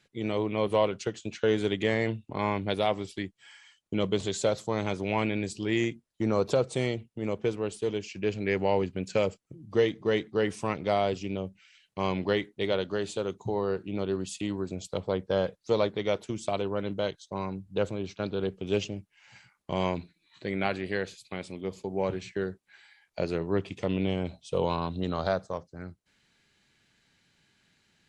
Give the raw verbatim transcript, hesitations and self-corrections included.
you know, who knows all the tricks and trades of the game, um, has obviously, you know, been successful and has won in this league. You know, a tough team. You know, Pittsburgh Steelers tradition, they've always been tough. Great, great, great front guys, you know. Um, great. They got a great set of core, you know, the receivers and stuff like that. Feel like they got two solid running backs. Um, definitely the strength of their position. Um, I think Najee Harris is playing some good football this year as a rookie coming in. So, um, you know, hats off to him.